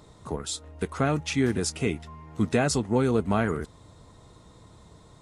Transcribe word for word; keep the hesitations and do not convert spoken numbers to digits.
Of course, the crowd cheered as Kate, who dazzled royal admirers,